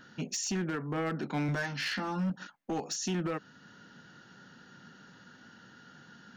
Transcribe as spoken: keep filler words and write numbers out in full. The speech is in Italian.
Silverbird Convention o Silver